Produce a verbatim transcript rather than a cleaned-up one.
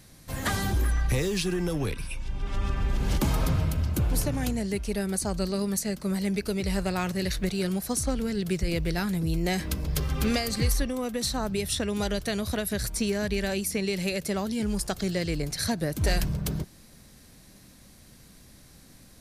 هاجر النوالي. مستمعينا الكرام، أسعد الله مساءكم، أهلا بكم إلى هذا العرض الإخباري المفصل، والبداية بالعناوين. مجلس النواب الشعبي يفشل مرة أخرى في اختيار رئيس للهيئة العليا المستقلة للانتخابات.